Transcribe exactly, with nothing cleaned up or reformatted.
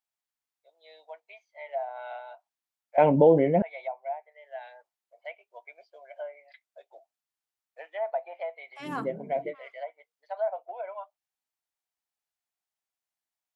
giống như One Piece hay là Dragon Ball nữa, nó hơi dài dòng ra cho nên là mình thấy cái bộ Kimetsu nó hơi hơi cục. Nếu bạn chưa xem thì thì để không ra xem thì thấy sắp tới phần cuối rồi đúng không?